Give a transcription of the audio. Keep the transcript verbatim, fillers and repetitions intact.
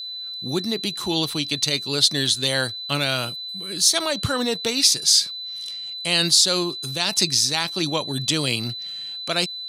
wouldn't it be cool if we could take listeners there on a semi-permanent basis? And so that's exactly what we're doing. But I